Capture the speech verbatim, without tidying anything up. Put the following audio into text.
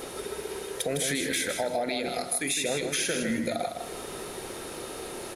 同时也是澳大利亚最享有盛誉的